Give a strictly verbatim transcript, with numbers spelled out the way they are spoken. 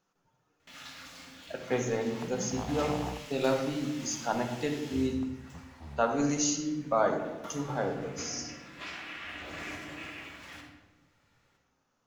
At present, the city of Tel Aviv is connected with Tbilisi by two highways.